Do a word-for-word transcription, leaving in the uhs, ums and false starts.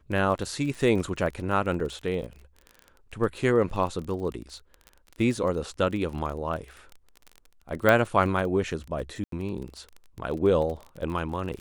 Now, to see things which I cannot understand, to procure impossibilities, these are the study of my life. I gratify my wishes by two means, my will and my money.